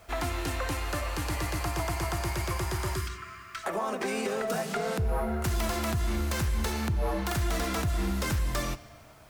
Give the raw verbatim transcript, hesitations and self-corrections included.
I wanna be a blackbird.